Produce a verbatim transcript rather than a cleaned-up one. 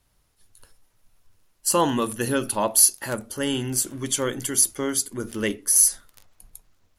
Some of the hilltops have plains which are interspersed with lakes.